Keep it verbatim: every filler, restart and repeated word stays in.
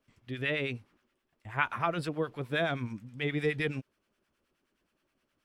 do they, how, how does it work with them? Maybe they didn't